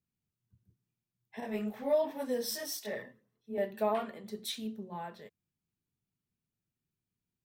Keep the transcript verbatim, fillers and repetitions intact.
Having quarrelled with his sister, he had gone into cheap lodgings.